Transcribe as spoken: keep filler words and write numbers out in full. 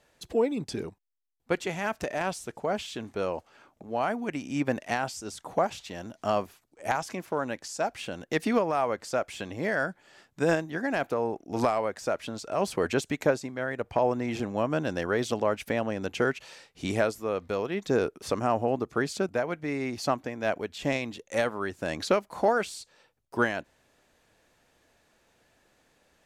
it's pointing to. But you have to ask the question, Bill, why would he even ask this question of asking for an exception? If you allow exception here, then you're going to have to allow exceptions elsewhere. Just because he married a Polynesian woman and they raised a large family in the church, he has the ability to somehow hold the priesthood. That would be something that would change everything. So, of course, Grant,